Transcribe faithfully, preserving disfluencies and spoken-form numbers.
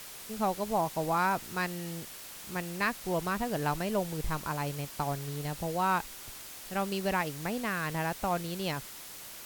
ซึ่งเขาก็บอกเขาว่ามันมันน่ากลัวมากถ้าเกิดเราไม่ลงมือทำอะไรในตอนนี้นะเพราะว่าเรามีเวลาอีกไม่นานนะแล้วตอนนี้เนี่ย